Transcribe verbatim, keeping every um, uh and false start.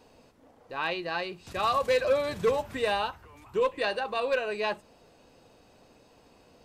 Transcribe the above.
Dai, dai. Ciao, bello. Oh, doppia. Doppia da paura, ragazzi.